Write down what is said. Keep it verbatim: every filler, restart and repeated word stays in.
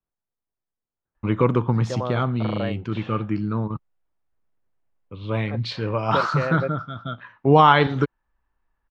Non ricordo come Si si chiama chiami, tu Ranch. ricordi il nome? Ranch, va. Perché, per- Wild.